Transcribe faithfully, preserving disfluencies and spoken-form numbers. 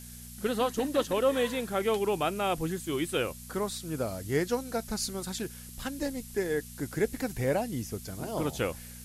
그래서 좀 더 저렴해진 가격으로 만나보실 수 있어요. 그렇습니다. 예전 같았으면 사실 팬데믹 때 그 그래픽카드 대란이 있었잖아요. 그렇죠.